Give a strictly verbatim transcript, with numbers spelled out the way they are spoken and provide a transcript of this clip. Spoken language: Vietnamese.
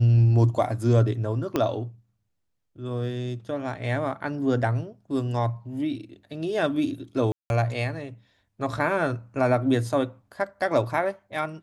một quả dừa để nấu nước lẩu, rồi cho lá é vào ăn vừa đắng vừa ngọt vị. Anh nghĩ là vị lẩu lá é này nó khá là, là đặc biệt so với các các lẩu khác đấy. Em ăn